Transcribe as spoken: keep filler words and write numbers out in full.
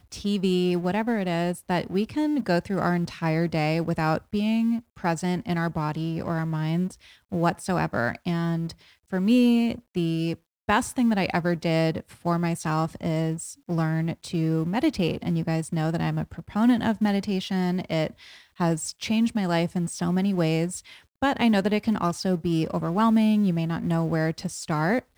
T V, whatever it is, that we can go through our entire day without being present in our body or our minds whatsoever. And for me, the best thing that I ever did for myself is learn to meditate. And you guys know that I'm a proponent of meditation. It has changed my life in so many ways, but I know that it can also be overwhelming. You may not know where to start.